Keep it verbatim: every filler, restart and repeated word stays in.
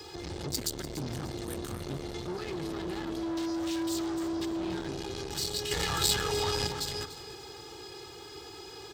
What's expecting now, Red Cardinal? We're waiting to find out. This is K R zero one requesting.